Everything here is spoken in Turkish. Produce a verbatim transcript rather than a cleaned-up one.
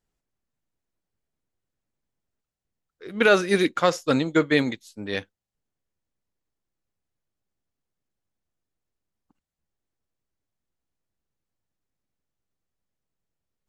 Biraz iri kaslanayım, göbeğim gitsin diye.